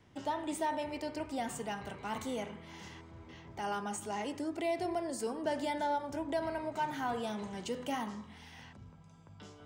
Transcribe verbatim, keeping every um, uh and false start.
hitam di samping pintu truk yang sedang terparkir. Tak lama setelah itu, pria itu menzoom bagian dalam truk dan menemukan hal yang mengejutkan.